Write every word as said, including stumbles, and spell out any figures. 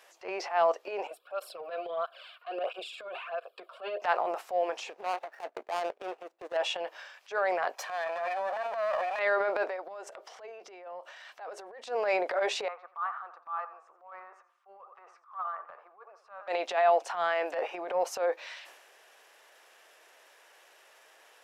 detailed in his personal memoir, and that he should have declared that on the form and should not have had the gun in his possession during that time. Now, you remember, or you may remember, there was a plea deal that was originally negotiated by Hunter Biden's lawyers for this crime, that he wouldn't serve any jail time, that he would also